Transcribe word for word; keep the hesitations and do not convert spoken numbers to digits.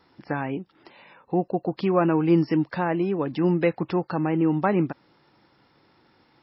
Zai, huku kukiwa na ulinzi mkali. Wajumbe kutoka maeneo mbalimbali